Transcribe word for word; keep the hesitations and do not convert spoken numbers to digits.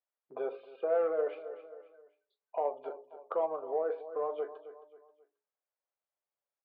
The servers of the Common Voice project